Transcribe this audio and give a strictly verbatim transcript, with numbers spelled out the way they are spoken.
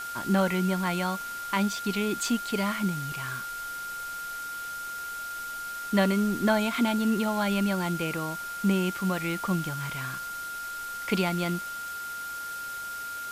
너를 명하여 안식일을 지키라 하느니라. 너는 너의 하나님 여호와의 명한 대로 내 부모를 공경하라. 그리하면